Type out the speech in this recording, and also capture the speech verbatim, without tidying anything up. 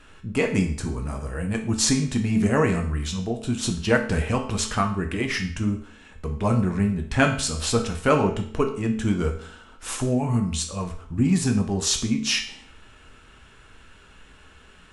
getting to another, and it would seem to me very unreasonable to subject a helpless congregation to the blundering attempts of such a fellow to put into the forms of reasonable speech